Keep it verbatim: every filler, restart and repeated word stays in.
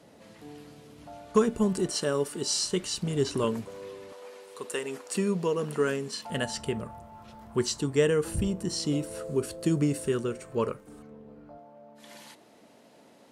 Koi pond itself is six meters long, containing two bottom drains and a skimmer, which together feed the sieve with to be filtered water.